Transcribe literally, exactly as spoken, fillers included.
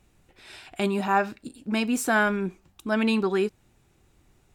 and you have maybe some limiting beliefs,